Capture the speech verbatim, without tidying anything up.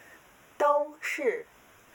都是